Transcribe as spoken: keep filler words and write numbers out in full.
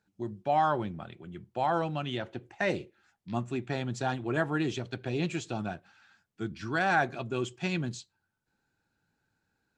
We're borrowing money. When you borrow money, you have to pay monthly payments, annual, whatever it is, you have to pay interest on that. The drag of those payments